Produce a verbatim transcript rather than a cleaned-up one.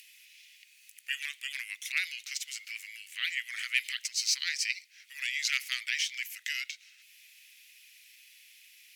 We want, we want to acquire more customers and deliver more value. We want to have impact on society. We want to use our foundation, live for good.